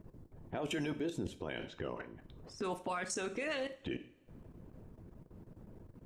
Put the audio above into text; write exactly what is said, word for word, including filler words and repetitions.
How's your new business plans going? So far, so good. Did